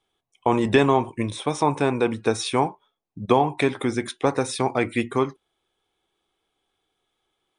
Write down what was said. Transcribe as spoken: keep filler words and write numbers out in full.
On y dénombre une soixantaine d'habitations, dont quelques exploitations agricoles.